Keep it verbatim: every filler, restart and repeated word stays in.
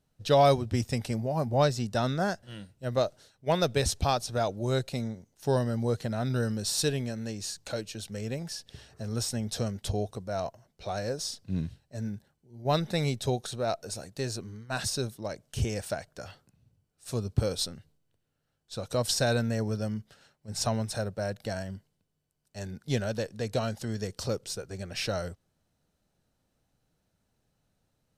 Jai would be thinking, why why has he done that? Mm. You know, but one of the best parts about working for him and working under him is sitting in these coaches' meetings and listening to him talk about players. Mm. And one thing he talks about is like there's a massive like care factor for the person. So like I've sat in there with him when someone's had a bad game and, you know, they're, they're going through their clips that they're going to show.